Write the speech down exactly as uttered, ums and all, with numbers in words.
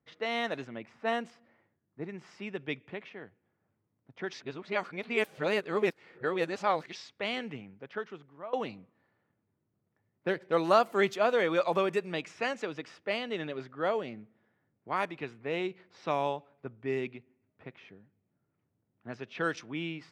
understand. That doesn't make sense. They didn't see the big picture. The church is expanding. The church was growing. Their, their love for each other, although it didn't make sense, it was expanding and it was growing. Why? Because they saw the big picture. And as a church, we